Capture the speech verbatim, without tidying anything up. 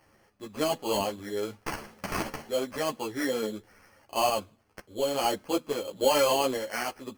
the jumper on here. Got a jumper here, and uh, when I put the wire on there after the